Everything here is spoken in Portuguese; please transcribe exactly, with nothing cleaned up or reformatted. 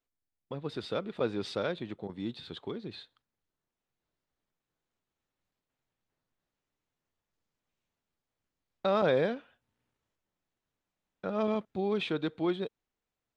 Mas você sabe fazer site de convite, essas coisas? Ah, é? Ah, poxa, depois.